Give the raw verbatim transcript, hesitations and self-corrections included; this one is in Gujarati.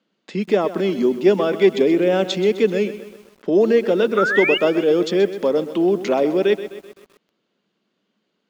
ઠીક છે, આપણે યોગ્ય માર્ગે જઈ રહ્યા છીએ કે નહીં? ફોન એક અલગ રસ્તો બતાવી રહ્યો છે, પરંતુ ડ્રાઈવર એક